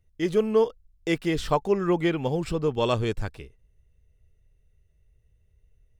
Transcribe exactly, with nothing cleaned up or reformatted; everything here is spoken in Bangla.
এজন্য একে সকল রোগের মহৌষধও বলা হয়ে থাকে